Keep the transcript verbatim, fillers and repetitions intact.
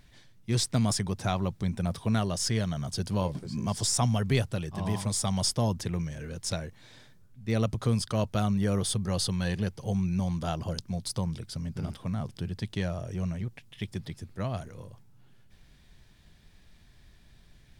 just när man ska gå och tävla på internationella scenen, alltså det var, ja, man får samarbeta lite, ja. Vi är från samma stad till och med, vet, så här, dela på kunskapen, gör oss så bra som möjligt om någon väl har ett motstånd liksom, internationellt. Mm. Och det tycker jag John har gjort riktigt, riktigt bra här. Och